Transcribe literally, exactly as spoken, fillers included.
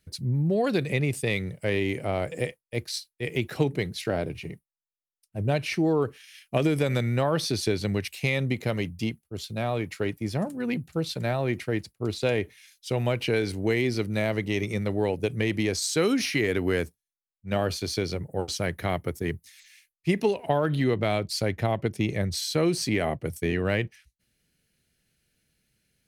It's more than anything a, uh, a, a coping strategy. I'm not sure, other than the narcissism, which can become a deep personality trait, these aren't really personality traits per se, so much as ways of navigating in the world that may be associated with narcissism or psychopathy. People argue about psychopathy and sociopathy, right?